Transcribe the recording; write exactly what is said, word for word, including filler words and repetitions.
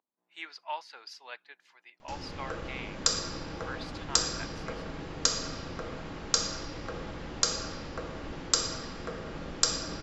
He was also selected for the All-Star Game for the first time that season.